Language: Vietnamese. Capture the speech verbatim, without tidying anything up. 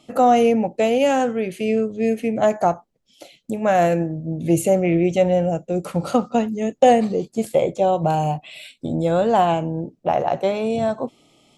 coi một cái ờ, review review phim Ai Cập, nhưng mà vì xem review cho nên là tôi cũng không có nhớ tên để chia sẻ cho bà. Chỉ nhớ là đại loại cái cốt